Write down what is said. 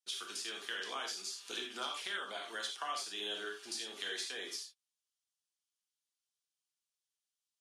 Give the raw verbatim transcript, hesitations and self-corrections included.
for concealed carry license, but who do not care about reciprocity in other concealed carry states.